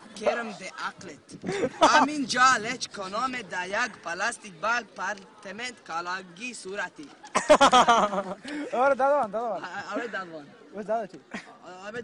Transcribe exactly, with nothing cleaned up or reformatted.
کرم ده عقلت همین جا لچ کنام ده یک پلاستیک باگ پارتمنت کالاگی صورتی آره دادوان دادوان آره دادوان وش دادو چی